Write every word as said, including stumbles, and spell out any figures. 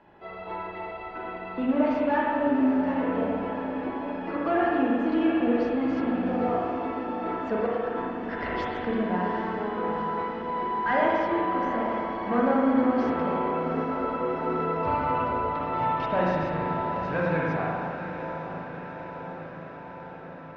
日暮はこに向かれて心に移りゆくよしな仕事をそこに書き作れば怪しみこそ物々をして期待システム知らずれ草